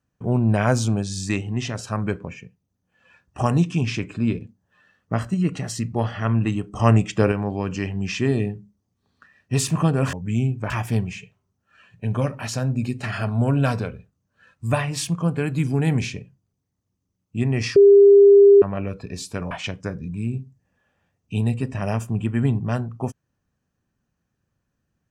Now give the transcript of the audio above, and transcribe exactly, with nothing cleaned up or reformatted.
اون نظم ذهنیش از هم بپاشه. پانیک این شکلیه. وقتی یه کسی با حمله پانیک داره مواجه میشه، حس میکنه داره خوابی و خفه میشه، انگار اصلا دیگه تحمل نداره و حس میکنه داره دیوونه میشه. یه نشون عملات استرس وحشت زدگی اینه که طرف میگه ببین من گفت